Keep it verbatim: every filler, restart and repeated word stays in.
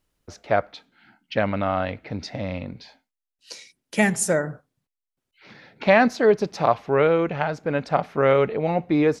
has kept Gemini contained? Cancer. Cancer, it's a tough road, has been a tough road. It won't be as